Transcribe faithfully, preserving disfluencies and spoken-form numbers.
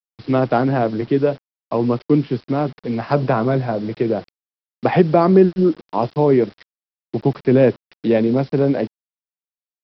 سمعت عنها قبل كده او ما تكونش سمعت ان حد عملها قبل كده. بحب اعمل عصاير وكوكتيلات، يعني مثلا